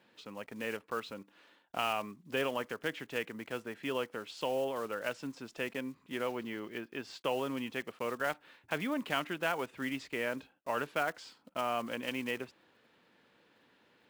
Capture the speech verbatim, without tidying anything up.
like a native person, um, they don't like their picture taken because they feel like their soul or their essence is taken, you know, when you is, is stolen when you take the photograph. Have you encountered that with three D scanned artifacts um, and any native?